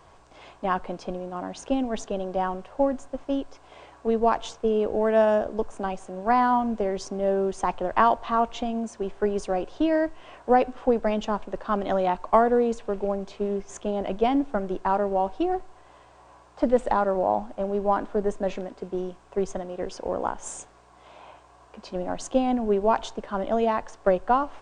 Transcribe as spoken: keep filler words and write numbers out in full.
Now continuing on our scan, we're scanning down towards the feet. We watch the aorta, looks nice and round. There's no saccular outpouchings. We freeze right here. Right before we branch off to the common iliac arteries, we're going to scan again from the outer wall here to this outer wall, and we want for this measurement to be three centimeters or less. Continuing our scan, we watch the common iliacs break off.